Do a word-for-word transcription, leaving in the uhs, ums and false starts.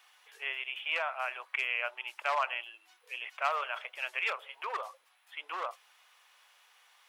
eh, dirigía a los que administraban el, el Estado en la gestión anterior, sin duda, sin duda.